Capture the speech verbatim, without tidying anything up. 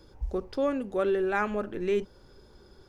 ko tooni golle laamorɗe leydi